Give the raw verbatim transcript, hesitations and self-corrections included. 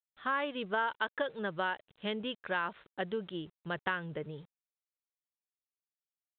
ꯍꯥꯏꯔꯤꯕ ꯑꯀꯛꯅꯕ ꯍꯦꯟꯗꯤꯀ꯭ꯔꯥꯐ ꯑꯗꯨꯒꯤ ꯃꯇꯥꯡꯗꯅꯤ꯫